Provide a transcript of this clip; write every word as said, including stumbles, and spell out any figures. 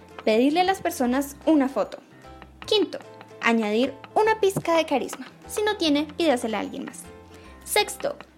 Pedirle a las personas una foto. Quinto, añadir una pizca de carisma. Si no tiene, pídasela a alguien más. Sexto,